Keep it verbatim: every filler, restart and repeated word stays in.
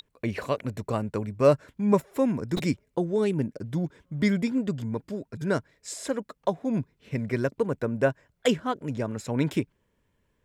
ꯑꯩꯍꯥꯛꯅ ꯗꯨꯀꯥꯟ ꯇꯧꯔꯤꯕ ꯃꯐꯝ ꯑꯗꯨꯒꯤ ꯑꯋꯥꯏꯃꯟ ꯑꯗꯨ ꯕꯤꯜꯗꯤꯡꯗꯨꯒꯤ ꯃꯄꯨ ꯑꯗꯨꯅ ꯁꯔꯨꯛ ꯑꯍꯨꯝ ꯍꯦꯟꯒꯠꯂꯛꯄ ꯃꯇꯝꯗ ꯑꯩꯍꯥꯛꯅ ꯌꯥꯝꯅ ꯁꯥꯎꯅꯤꯡꯈꯤ ꯫